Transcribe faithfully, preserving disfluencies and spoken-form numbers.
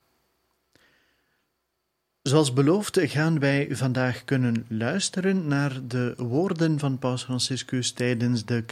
Zoals beloofd gaan wij vandaag kunnen luisteren naar de woorden van Paus Franciscus tijdens de